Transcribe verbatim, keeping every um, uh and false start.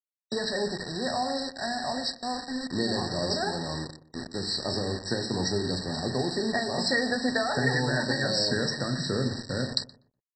Ja, soll ich das eh all, äh, alles fragen? Nein, nein, das ist miteinander. Das, also zuerst einmal schön, dass wir auch da sind. Äh, schön, dass Sie da sind. Ja, ja, schön, danke schön. Ja.